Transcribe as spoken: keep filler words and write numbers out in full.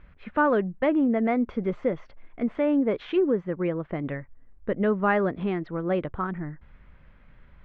She followed, begging the men to desist, and saying that she was the real offender, but no violent hands were laid upon her.